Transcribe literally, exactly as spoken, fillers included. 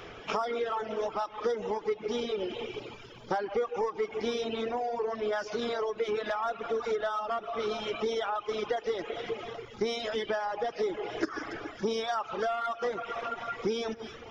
خيرا يفقهه في الدين، فالفقه في الدين نور يسير به العبد إلى ربه في عقيدته، في عبادته، في أخلاقه، في